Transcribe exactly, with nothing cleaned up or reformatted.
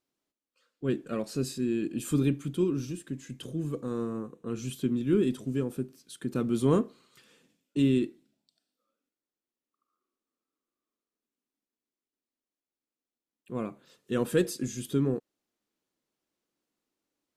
Oui, alors ça c'est. Il faudrait plutôt juste que tu trouves un, un juste milieu et trouver en fait ce que tu as besoin. Et voilà. Et en fait, justement,